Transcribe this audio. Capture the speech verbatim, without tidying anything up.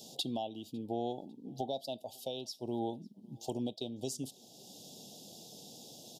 optimal liefen? Wo, wo gab es einfach Fails, wo du, wo du mit dem Wissen